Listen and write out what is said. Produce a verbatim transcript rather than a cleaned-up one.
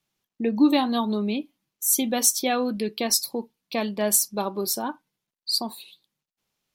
Le gouverneur nommé, Sebastião de Castro Caldas Barbosa, s'enfuit.